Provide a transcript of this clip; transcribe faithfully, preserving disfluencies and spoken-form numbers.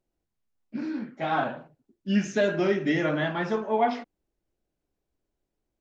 Cara, isso é doideira, né? Mas eu, eu acho